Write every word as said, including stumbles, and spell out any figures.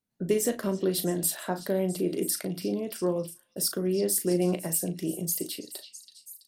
These accomplishments have guaranteed its continued role as Korea's leading S and T institute.